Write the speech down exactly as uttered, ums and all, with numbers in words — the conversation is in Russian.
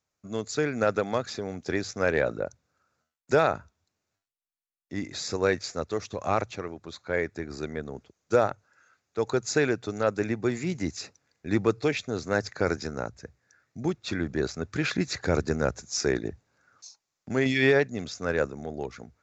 одну цель надо максимум три снаряда. Да. И ссылаетесь на то, что Арчер выпускает их за минуту. Да. Только цель эту надо либо видеть, либо точно знать координаты. Будьте любезны, пришлите координаты цели. Мы ее и одним снарядом уложим.